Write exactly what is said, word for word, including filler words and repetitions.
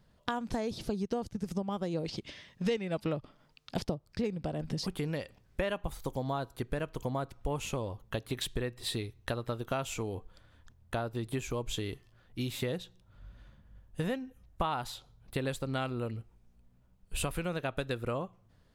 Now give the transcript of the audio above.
αν θα έχει φαγητό αυτή τη βδομάδα ή όχι. Δεν είναι απλό. Αυτό, κλείνει η παρένθεση. Οκ, okay, ναι. Πέρα από αυτό το κομμάτι και πέρα από το κομμάτι πόσο κακή εξυπηρέτηση κατά τα δικά σου, κατά τη δική σου όψη είχες, δεν πας και λες στον άλλον, σου αφήνω δεκαπέντε ευρώ